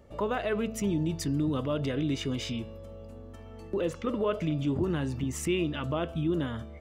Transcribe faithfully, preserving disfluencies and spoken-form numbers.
cover everything you need to know about their relationship. We'll explore what Lee Jo-hoon has been saying about Yoona